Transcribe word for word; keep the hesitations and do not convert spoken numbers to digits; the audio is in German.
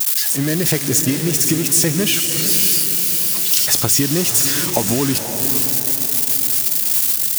Im Endeffekt, es geht nichts gewichtstechnisch. Es passiert nichts, obwohl ich